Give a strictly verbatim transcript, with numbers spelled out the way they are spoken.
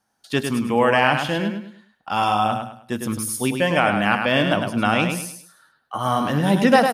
did some door dashing, uh, did some sleeping, got a nap in. That was nice. Um, and then I did that